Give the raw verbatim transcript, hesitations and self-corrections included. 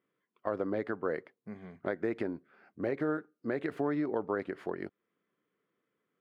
are the make or break. Mm-hmm. Like they can make or make it for you or break it for you.